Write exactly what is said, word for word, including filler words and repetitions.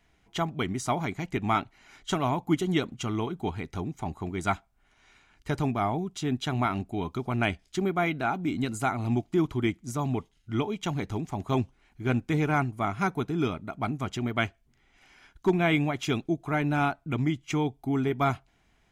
một trăm bảy mươi sáu hành khách thiệt mạng, trong đó quy trách nhiệm cho lỗi của hệ thống phòng không gây ra. Theo thông báo trên trang mạng của cơ quan này, chiếc máy bay đã bị nhận dạng là mục tiêu thù địch do một lỗi trong hệ thống phòng không gần Tehran và hai quả tên lửa đã bắn vào chiếc máy bay. Cùng ngày, Ngoại trưởng Ukraine Dmytro Kuleba